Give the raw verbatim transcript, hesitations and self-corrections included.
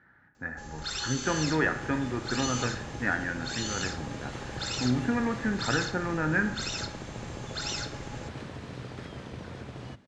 네, 뭐 장점도 약점도 드러나던 시즌이 아니었나 생각을 해봅니다. 우승을 놓친 바르셀로나는